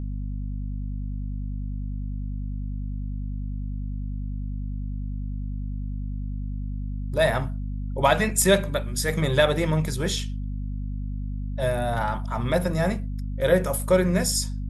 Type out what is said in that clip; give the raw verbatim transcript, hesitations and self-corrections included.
لا يا عم. وبعدين سيبك سيبك من اللعبه دي، منكز وش. آه عامه يعني قرايه افكار الناس